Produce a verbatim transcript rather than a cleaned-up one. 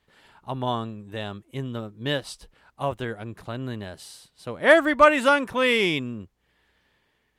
among them in the midst of their uncleanliness. So everybody's unclean.